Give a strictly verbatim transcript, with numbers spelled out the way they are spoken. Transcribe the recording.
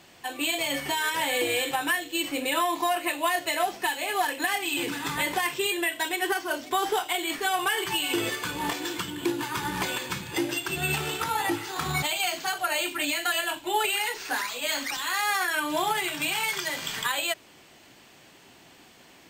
También está eh, Elba Malki, Simeón, Jorge, Walter, Oscar, Edward, Gladys. Está Gilmer, también está su esposo Eliseo Malki. Ella está por ahí brillando ya los cuyes. Ahí está, muy bien. Ahí